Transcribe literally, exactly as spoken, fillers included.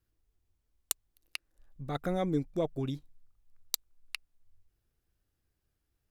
Bakanga mengkuwa kuli.